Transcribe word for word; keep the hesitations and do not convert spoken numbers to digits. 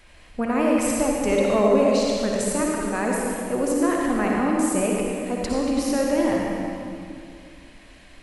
When I expected or wished for the sacrifice, it was not for my own sake. I told you so then.